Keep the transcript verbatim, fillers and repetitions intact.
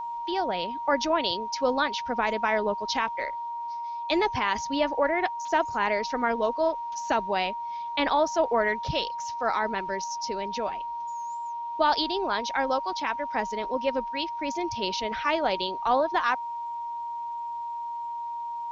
B L A, or joining to a lunch provided by our local chapter. In the past, we have ordered sub platters from our local Subway and also ordered cakes for our members to enjoy. While eating lunch, our local chapter president will give a brief presentation highlighting all of the opportunities